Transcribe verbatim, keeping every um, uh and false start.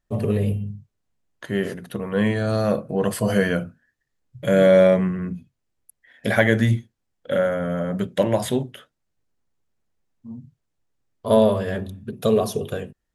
إلكترونية. اوكي، إلكترونية ورفاهية. أم... الحاجة دي أه... بتطلع صوت؟ اه يعني بتطلع صوت، أيوة.